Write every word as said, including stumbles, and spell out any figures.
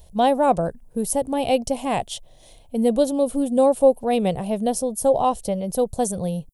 my Robert, who set my egg to hatch, in the bosom of whose Norfolk raiment I have nestled so often and so pleasantly.